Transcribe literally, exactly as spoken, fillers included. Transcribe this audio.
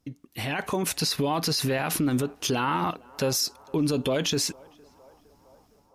Herkunft des Wortes werfen, dann wird klar, dass unser deutsches